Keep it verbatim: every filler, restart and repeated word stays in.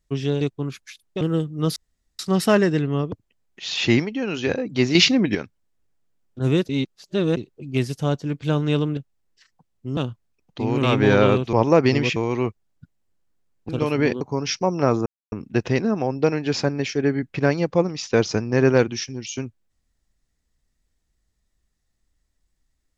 projede konuşmuştuk. Yani nasıl nasıl halledelim abi? Şey mi diyorsunuz ya? Gezi işini mi diyorsun? Evet, iyi. Evet, gezi tatili planlayalım diye. Ha, Doğru bilmiyorum, iyi abi mi ya. olur? Vallahi benim Olur, şey doğru. Şimdi onu tarafında bir olur. konuşmam lazım detayını ama ondan önce seninle şöyle bir plan yapalım istersen. Nereler düşünürsün?